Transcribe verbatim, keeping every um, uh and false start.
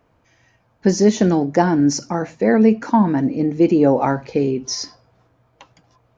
Positional guns are fairly common in video arcades.